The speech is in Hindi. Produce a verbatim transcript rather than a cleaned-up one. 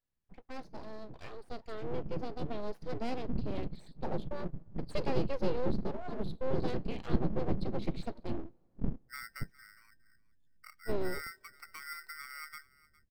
पास अ, सरकार ने इतनी ज़्यादा व्यवस्था दे रखी है, तो उसको आप अच्छे तरीके से यूज़ करो और स्कूल जाके आप अपने बच्चे को शिक्षित करो। हुँ।